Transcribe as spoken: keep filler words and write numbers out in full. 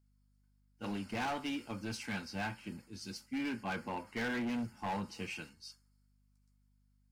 The legality of this transaction is disputed by Bulgarian politicians.